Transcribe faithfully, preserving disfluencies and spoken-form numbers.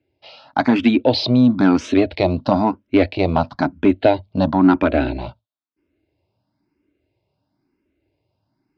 A každý osmý byl svědkem toho, jak je matka bita nebo napadána.